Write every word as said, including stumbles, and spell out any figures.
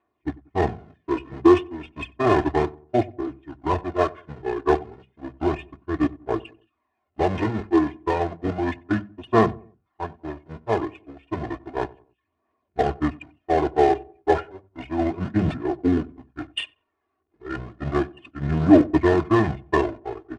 to come as investors despaired about prospects of rapid action by governments to address the credit crisis. London closed down almost eight percent, Frankfurt and Paris for similar collapses. Markets as far apart as Russia, Brazil and India all took hits. The main index in New York, the Dow Jones, fell by eight